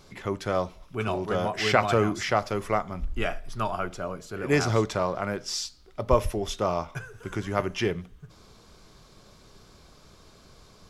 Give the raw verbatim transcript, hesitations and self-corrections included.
hotel. We're not. We're uh, Chateau Chateau Flatman. Yeah, it's not a hotel. It's a little. It is house. a hotel, and it's above four star because you have a gym.